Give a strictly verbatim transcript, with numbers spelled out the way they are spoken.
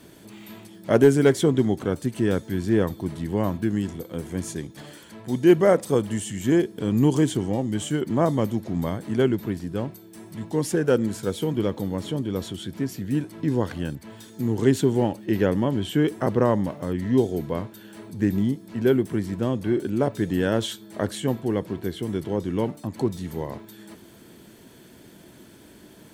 à des élections démocratiques et apaisées en Côte d'Ivoire en deux mille vingt-cinq. Pour débattre du sujet, nous recevons M. Mahamadou Kouma. Il est le président du conseil d'administration de la Convention de la société civile ivoirienne. Nous recevons également M. Abraham Yoroba Denis. Il est le président de l'A P D H, Action pour la protection des droits de l'homme en Côte d'Ivoire.